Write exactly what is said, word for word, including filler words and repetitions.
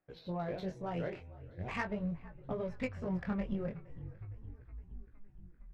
or yeah, just like right. yeah. having all those pixels come at you at